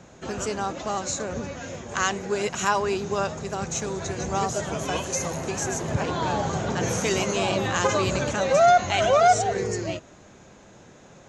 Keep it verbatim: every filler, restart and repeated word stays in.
In our classroom and with how we work with our children rather than focus on pieces of paper and filling in and being accountable for endless scrutiny.